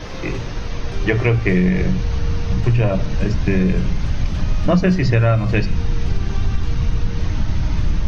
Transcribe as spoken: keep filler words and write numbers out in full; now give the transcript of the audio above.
Sí, yo creo que, escucha, este, no sé si será, no sé,